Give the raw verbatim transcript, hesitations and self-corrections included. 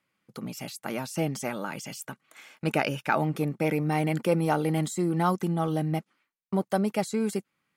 ja sen sellaisesta, mikä ehkä onkin perimmäinen kemiallinen syy nautinnollemme, mutta mikä syy sitten